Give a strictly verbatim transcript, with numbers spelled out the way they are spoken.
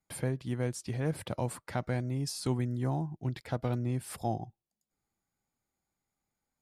fällt jeweils die Hälfte auf Cabernet Sauvignon und Cabernet Franc.